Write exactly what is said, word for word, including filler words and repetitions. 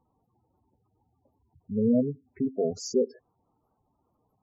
Man, people sit